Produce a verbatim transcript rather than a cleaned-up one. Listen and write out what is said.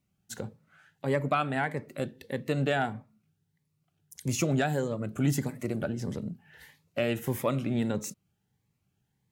Og jeg kunne bare mærke, at, at, at den der vision, jeg havde om, at politikerne, det er dem, der ligesom sådan er på frontlinjen og